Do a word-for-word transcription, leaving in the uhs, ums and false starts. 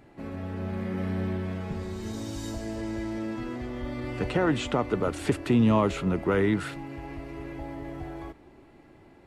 The carriage stopped about fifteen yards from the grave.